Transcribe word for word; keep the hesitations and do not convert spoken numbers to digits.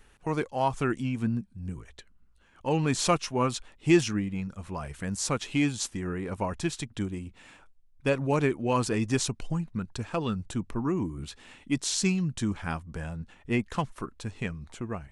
for the author even knew it. Only such was his reading of life, and such his theory of artistic duty, that what it was a disappointment to Helen to peruse, it seemed to have been a comfort to him to write.